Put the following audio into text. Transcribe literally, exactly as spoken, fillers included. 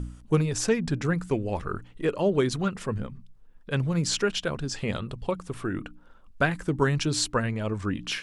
When he essayed to drink the water, it always went from him, and when he stretched out his hand to pluck the fruit, back the branches sprang out of reach.